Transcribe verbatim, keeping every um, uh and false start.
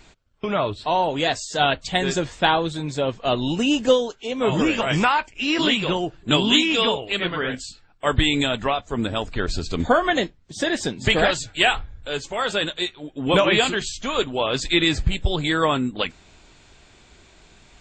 Who knows? Oh, yes, uh, tens the, of thousands of uh, legal immigrants. Oh, legal, right. Not illegal. Legal. No, legal, legal immigrants, immigrants are being uh, dropped from the healthcare system. Permanent citizens, Because, correct? yeah, as far as I know, it, what no, we understood was it is people here on, like,